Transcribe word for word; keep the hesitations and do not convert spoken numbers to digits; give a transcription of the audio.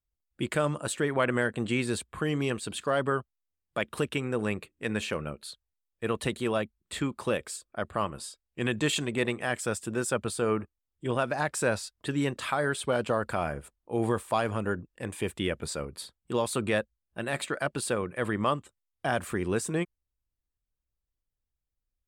Become a Straight White American Jesus premium subscriber by clicking the link in the show notes. It'll take you like two clicks, I promise. In addition to getting access to this episode, you'll have access to the entire Swag archive, over five hundred fifty episodes. You'll also get an extra episode every month, ad-free listening,